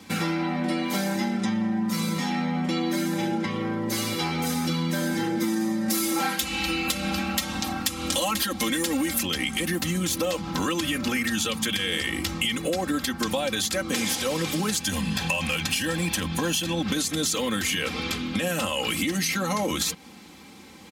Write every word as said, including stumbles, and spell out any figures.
Entrepreneur Weekly interviews the brilliant leaders of today in order to provide a stepping stone of wisdom on the journey to personal business ownership. Now, here's your host.